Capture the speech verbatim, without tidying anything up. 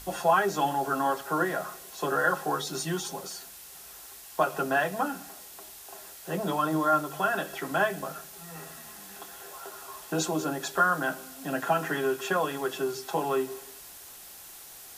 no-fly zone over North Korea, so their Air Force is useless. But the magma, they can go anywhere on the planet through magma. This was an experiment in a country, Chile, which is totally